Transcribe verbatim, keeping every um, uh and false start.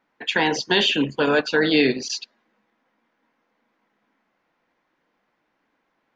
Transmission fluids are used.